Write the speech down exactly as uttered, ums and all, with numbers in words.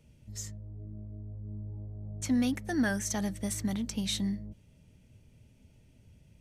To make the most out of this meditation,